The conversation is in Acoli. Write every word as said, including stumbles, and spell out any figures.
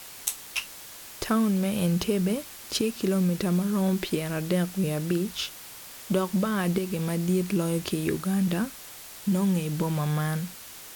Taun me Entebbe tye kilomita maromo pyeraadek wiye abic dok bar ndege madit loyo ki Uganda nongo i boma man